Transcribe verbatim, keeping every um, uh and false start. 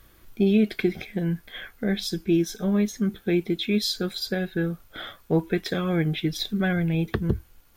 The Yucatecan recipes always employ the juice of Seville or bitter oranges for marinating.